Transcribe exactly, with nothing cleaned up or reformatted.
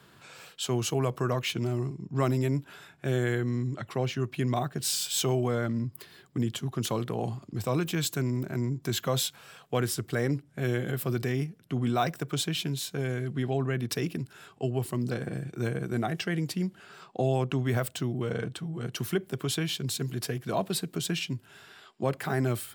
So solar production are running in um, across European markets. So um, we need to consult our methodologist and, and discuss what is the plan uh, for the day. Do we like the positions uh, we've already taken over from the, the, the night trading team, or do we have to uh, to uh, to flip the position, simply take the opposite position? What kind of